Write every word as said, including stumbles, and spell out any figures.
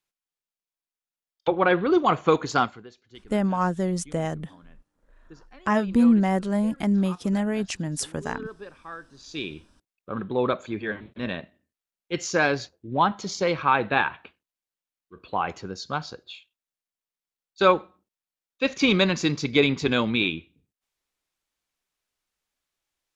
But what I really want to focus on for this particular Their mother is dead. I've been meddling and making arrangements for them. It's a little bit hard to see. I'm going to blow it up for you here in a minute. It says, want to say hi back. Reply to this message. So fifteen minutes into getting to know me,